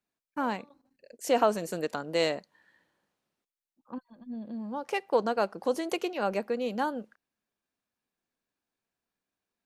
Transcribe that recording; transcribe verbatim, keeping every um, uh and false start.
はい。シェアハウスに住んでたんで、うんうんうん。まあ結構長く、個人的には逆になん、